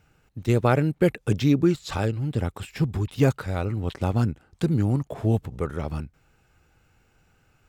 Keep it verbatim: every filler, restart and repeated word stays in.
دیوارن پیٹھ عجیبٕے ژھاین ہُند رقس چُھ بھوُتیا خیالن وۄتلاوان تہٕ میون خوف بڈراوان ۔